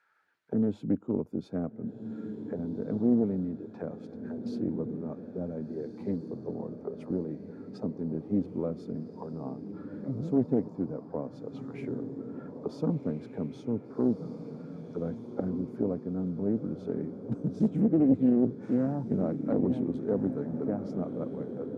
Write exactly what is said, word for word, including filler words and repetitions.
And this would be cool if this happened. And, and we really need to test and see whether or not that idea came from the Lord, if it's really something that he's blessing or not. Mm-hmm. So we take it through that process for sure. But some things come so proven that I, I would feel like an unbeliever to say, this is really you. Yeah. You know, I, I wish it was everything, but yeah. It's not that way.